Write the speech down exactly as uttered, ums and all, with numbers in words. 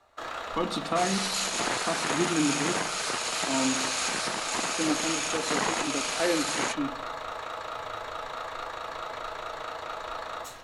heutzutage fast jeden im Begriff. Ähm, ich finde, man kann das besser unterteilen zwischen